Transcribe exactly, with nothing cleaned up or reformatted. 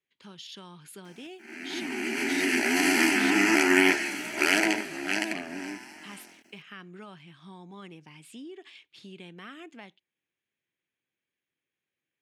تا شاهزاده پس به همراه هامان وزیر، پیرمرد و